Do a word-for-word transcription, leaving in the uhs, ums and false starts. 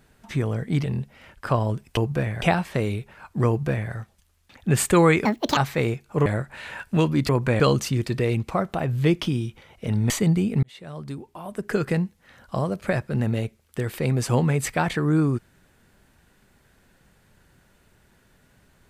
popular Eden called Robert, Cafe Robert. The story of Cafe Robert will be told to you today in part by Vicky, and Cindy and Michelle do all the cooking, all the prep, and they make their famous homemade scotcheroo.